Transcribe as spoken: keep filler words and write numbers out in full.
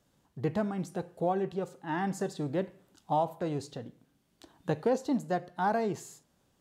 determines the quality of answers you get after you study. The questions that arise